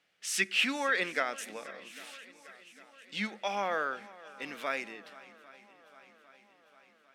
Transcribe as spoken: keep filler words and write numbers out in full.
secure in God's love, you are invited.